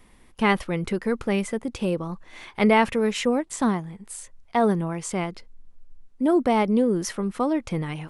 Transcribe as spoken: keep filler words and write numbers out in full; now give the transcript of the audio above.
Catherine took her place at the table, and after a short silence, Eleanor said, "No bad news from Fullerton, I hope."